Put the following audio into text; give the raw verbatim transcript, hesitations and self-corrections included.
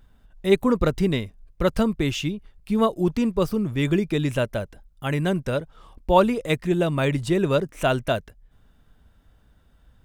एकूण प्रथिने प्रथम पेशी किंवा ऊतींपासून वेगळी केली जातात आणि नंतर पॉलीॲक्रिलामाइड जेलवर चालतात.